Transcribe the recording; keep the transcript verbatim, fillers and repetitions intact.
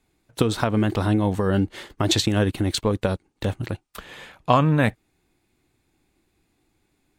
does have a mental hangover, and Manchester United can exploit that, definitely. On uh,